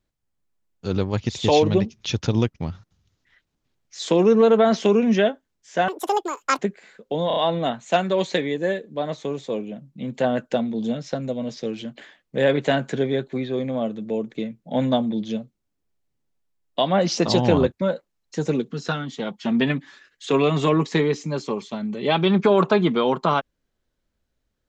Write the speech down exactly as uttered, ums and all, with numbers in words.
Öyle vakit Sordum. geçirmelik çıtırlık mı? Soruları ben sorunca sen Çıtırlık mı? artık onu anla. Sen de o seviyede bana soru soracaksın. İnternetten bulacaksın. Sen de bana soracaksın. Veya bir tane trivia quiz oyunu vardı, board game. Ondan bulacaksın. Ama işte Tamam abi. çıtırlık mı? Çıtırlık mı sen şey yapacaksın. Benim soruların zorluk seviyesinde sor sen de. Ya benimki orta gibi. Orta